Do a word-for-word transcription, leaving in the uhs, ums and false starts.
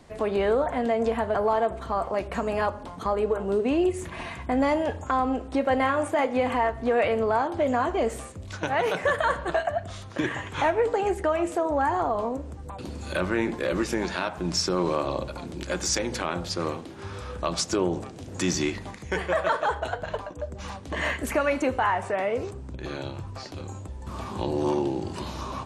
for you, and then you have a lot of like coming up Hollywood movies, and then um, you've announced that you have you're in love in August, right? Everything is going so well. Every everything has happened so uh, at the same time, so I'm still dizzy. It's coming too fast, right? Yeah. So. Oh.